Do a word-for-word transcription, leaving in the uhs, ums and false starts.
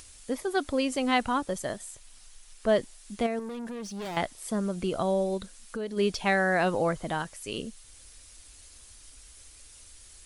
This is a pleasing hypothesis, but there lingers yet some of the old, goodly terror of orthodoxy.